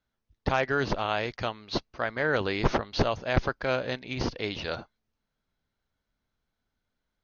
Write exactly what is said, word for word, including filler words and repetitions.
Tiger's eye comes primarily from South Africa and East Asia.